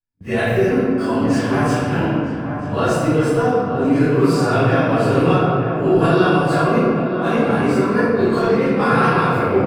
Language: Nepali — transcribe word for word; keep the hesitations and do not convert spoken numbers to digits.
विद्यार्थीहरू कम छाडा छिर्छन्, बस व्यवस्था उनीहरूको सहरका बसहरूमा हो हल्ला मचाउने अनि मानिसहरूलाई दुःख दिने बहाना मात्र हो।